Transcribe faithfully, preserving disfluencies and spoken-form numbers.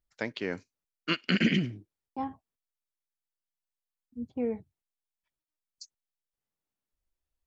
Thank you. Yeah. Thank you.